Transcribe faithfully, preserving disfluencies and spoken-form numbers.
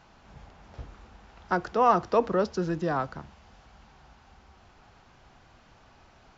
а кто а кто просто зодиака